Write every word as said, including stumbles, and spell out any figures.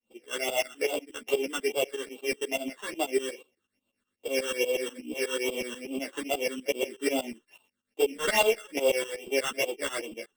y que era realmente problemática, pero si se tema de una forma de, eh, de una forma de intervención temporal de, de la negociación.